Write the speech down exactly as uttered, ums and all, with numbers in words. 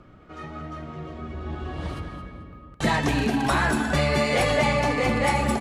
Jadi mantep.